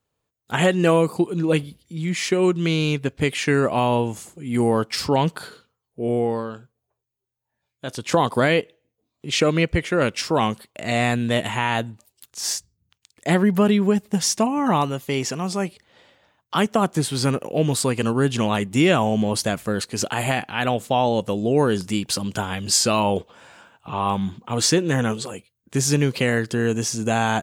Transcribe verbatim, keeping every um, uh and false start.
I had no clue. Like, you showed me the picture of your trunk, or that's a trunk, right? You showed me a picture of a trunk, and it had everybody with the star on the face, and I was like, I thought this was an almost like an original idea almost at first, because I ha- I don't follow the lore as deep sometimes. So um, I was sitting there and I was like, this is a new character, this is that.